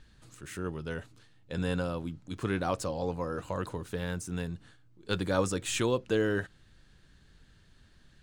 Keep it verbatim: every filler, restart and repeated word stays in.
for sure we're there. And then uh, we, we put it out to all of our hardcore fans. And then uh, the guy was like, show up there